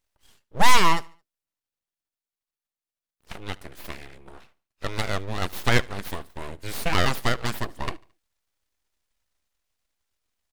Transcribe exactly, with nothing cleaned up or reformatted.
Well, I'm not going to say anymore. I'm not, I'm going to fight my football. Just say I'll fight my football.